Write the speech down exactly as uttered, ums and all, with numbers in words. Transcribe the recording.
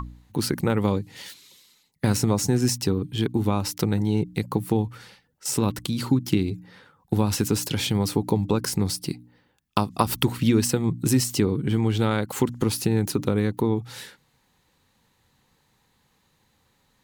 kousek narvali. A já jsem vlastně zjistil, že u vás to není jako o sladký chuti, u vás je to strašně moc o komplexnosti. A, a v tu chvíli jsem zjistil, že možná jak furt prostě něco tady jako